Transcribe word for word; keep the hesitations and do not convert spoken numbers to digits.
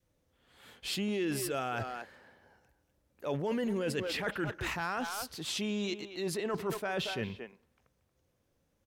She is uh, a woman who has a checkered past. She is in a profession